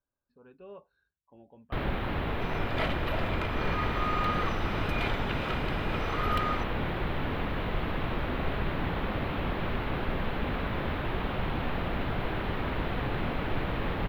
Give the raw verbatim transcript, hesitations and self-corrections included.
sobre todo como compartir.